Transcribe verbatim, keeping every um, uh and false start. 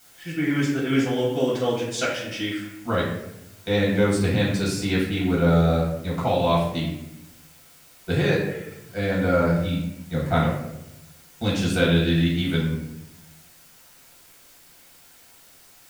Excuse me, who is the, who is the local intelligence section chief? Right, and goes to him to see if he would, uh, you know, call off the, the hit, and, uh, he, you know, kind of flinches at it, it even